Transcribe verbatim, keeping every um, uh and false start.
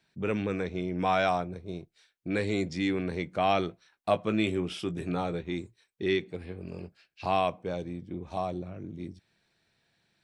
ब्रह्म नहीं, माया नहीं, नहीं जीव नहीं काल, अपनी ही सुधि ना रही, एक रहे उन्होंने। हा प्यारी जू, हा लाडली जू।